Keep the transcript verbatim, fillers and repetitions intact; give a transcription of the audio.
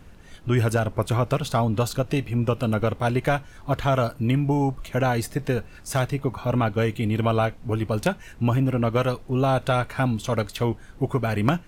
दुई हजार पचहत्तर साउन दस गते भीमदत्त नगरपालिका अठार निम्बु खेडा स्थित साथीको घरमा गएकी निर्मला भोलिपल्ट महेन्द्रनगर उलाटाखाम सडक छेउ उखुबारीमा